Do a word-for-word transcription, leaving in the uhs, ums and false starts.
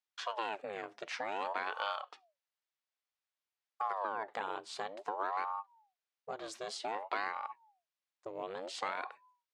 Save me of the tree we're at. Oh, God said to the woman, what is this you do? The woman said,